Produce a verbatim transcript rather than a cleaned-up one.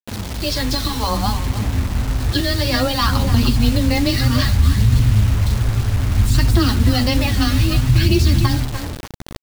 ที่ฉันจะขอเลื่อนระยะเวลาออกไปอีกนิดนึงได้ไหมคะสักสามเดือนได้ไหมคะให้ให้ที่ฉันตั้ง